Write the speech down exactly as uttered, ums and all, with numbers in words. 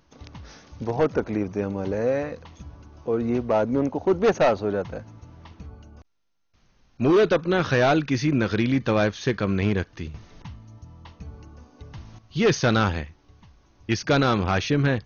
बहुत तकलीफ दे अमल है और ये बाद में उनको खुद भी एहसास हो जाता है। मूरत अपना ख्याल किसी नगरीली तवाइफ से कम नहीं रखती। ये सना है, इसका नाम हाशिम है